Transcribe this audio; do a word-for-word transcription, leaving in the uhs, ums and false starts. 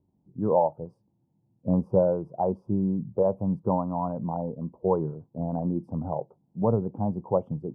your office and says, I see bad things going on at my employer and I need some help, what are the kinds of questions that